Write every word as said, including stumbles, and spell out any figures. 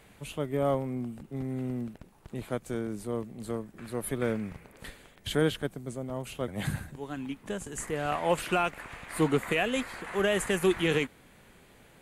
Vorschlag, ja, und ich hatte so, so, so viele Schwierigkeiten bei seinem Aufschlag. Ja. Woran liegt das? Ist der Aufschlag so gefährlich oder ist er so irregular?